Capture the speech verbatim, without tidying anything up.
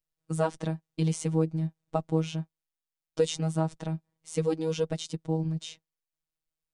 Завтра или сегодня, попозже. Точно завтра, сегодня уже почти полночь.